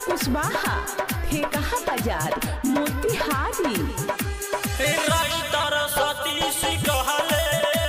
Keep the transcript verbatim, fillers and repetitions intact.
कुशवाहा ठेकहा बाजार मोतिहारी। राइटर सतीश कहले